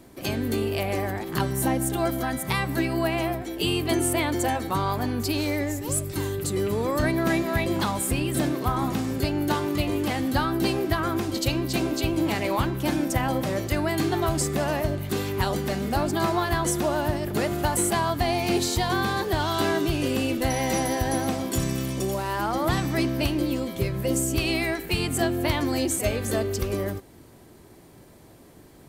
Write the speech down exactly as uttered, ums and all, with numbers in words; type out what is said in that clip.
In the air, outside storefronts everywhere, even Santa volunteers to ring, ring, ring all season long. Ding dong ding and dong ding dong, ching ching ching. Anyone can tell they're doing the most good, helping those no one else would with the Salvation Army bill. Well, everything you give this year feeds a family, saves a tear.